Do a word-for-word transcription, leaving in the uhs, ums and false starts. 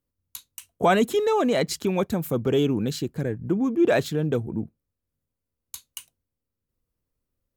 Kwanaki nawa ne a cikin watan Fabrairu na shekarar dubu biyu da ashirin da hudu?